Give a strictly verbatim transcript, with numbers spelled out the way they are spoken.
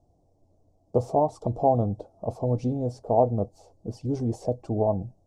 The fourth component of homogeneous coordinates is usually set to one.